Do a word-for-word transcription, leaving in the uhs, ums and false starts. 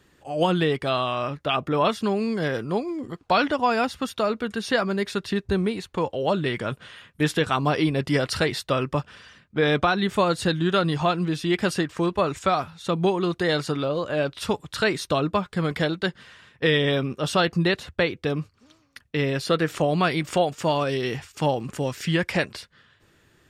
overlægger. Der blev også nogle, øh, nogle bolde røg også på stolpe. Det ser man ikke så tit. Det er mest på overlæggeren, hvis det rammer en af de her tre stolper. Bare lige for at tage lytteren i hånden, hvis I ikke har set fodbold før, så målet det er altså lavet af to, tre stolper, kan man kalde det, øh, og så et net bag dem. Øh, så det former en form for, øh, form for firkant.